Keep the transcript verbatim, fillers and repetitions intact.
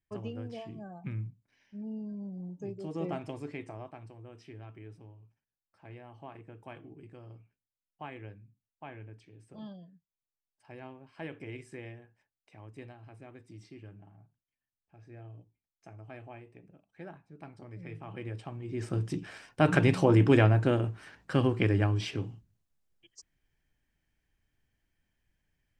我找乐趣。定这样啊。嗯，嗯，对对你做这当对，中是可以找到当中乐趣的啦，比如说还要画一个怪物，一个坏人，坏人的角色，嗯还要还有给一些条件啊，他是要个机器人啊，他是要长得坏坏一点的，OK 啦，就当中你可以发挥嗯你的创意去设计，但肯定脱离不了那个客户给的要求。